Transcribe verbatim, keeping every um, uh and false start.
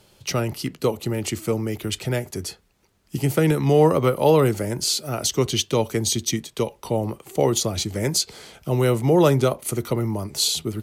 to try and keep documentary filmmakers connected. You can find out more about all our events at scottishdocinstitute.com forward slash events, and we have more lined up for the coming months with